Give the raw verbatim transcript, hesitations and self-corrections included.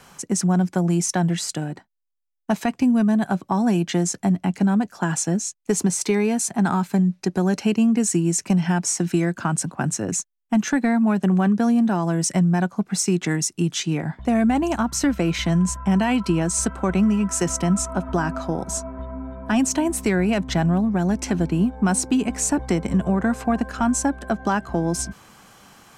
is one of the least understood. Affecting women of all ages and economic classes, this mysterious and often debilitating disease can have severe consequences and trigger more than one billion dollars in medical procedures each year. There are many observations and ideas supporting the existence of black holes. Einstein's theory of general relativity must be accepted in order for the concept of black holes